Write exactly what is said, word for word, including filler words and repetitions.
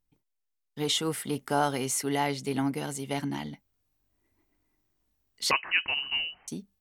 réchauffe les corps et soulage des langueurs hivernales.